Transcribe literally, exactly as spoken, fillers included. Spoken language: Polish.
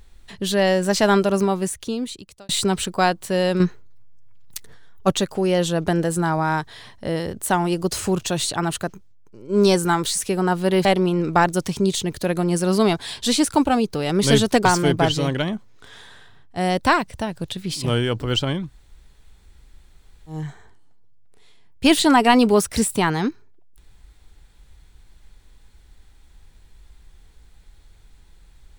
że zasiadam do rozmowy z kimś i ktoś na przykład y, oczekuje, że będę znała y, całą jego twórczość, a na przykład nie znam wszystkiego na wyryw, termin bardzo techniczny, którego nie zrozumiem, że się skompromituję. Myślę, no że tego mamy bardziej. Pierwsze nagranie? E, tak, tak, oczywiście. No i opowiesz o nim? E, pierwsze nagranie było z Krystianem.